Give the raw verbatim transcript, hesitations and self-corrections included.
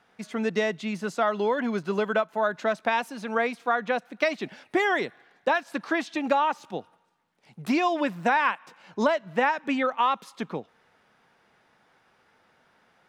from the dead, Jesus our Lord, who was delivered up for our trespasses and raised for our justification. Period. That's the Christian gospel. Deal with that. Let that be your obstacle.